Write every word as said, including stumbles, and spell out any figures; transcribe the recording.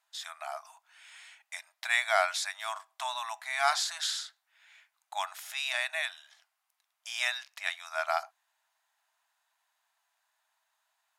Entrega al Señor todo lo que haces, confía en Él y Él te ayudará.